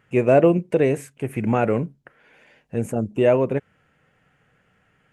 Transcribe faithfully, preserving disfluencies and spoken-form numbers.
Quedaron tres que firmaron en Santiago tres.